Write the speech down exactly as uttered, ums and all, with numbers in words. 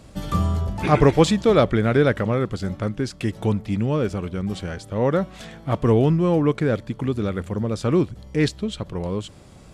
A propósito, la plenaria de la Cámara de Representantes, que continúa desarrollándose a esta hora, aprobó un nuevo bloque de artículos de la reforma a la salud. Estos, aprobados